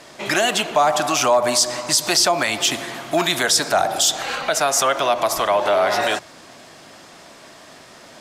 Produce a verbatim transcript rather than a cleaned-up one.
Grande parte dos jovens, especialmente universitários. Essa ação é pela Pastoral da Juventude.